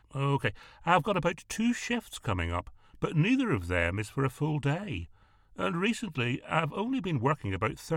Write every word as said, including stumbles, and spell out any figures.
OK, I've got about two shifts coming up, but neither of them is for a full day. And recently I've only been working about thirty